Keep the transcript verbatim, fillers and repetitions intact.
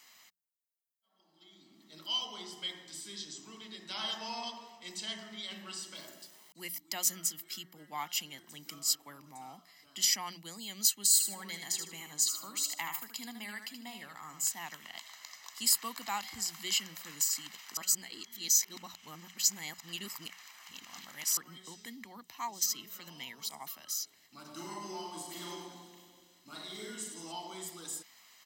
Lead and always make decisions rooted in dialogue, integrity, and respect. With dozens of people watching at Lincoln Square Mall, Deshaun Williams was sworn in as Urbana's first African-American mayor on Saturday. He spoke about his vision for the seat an open-door policy for the mayor's office. My door will always be open. My ears will always listen.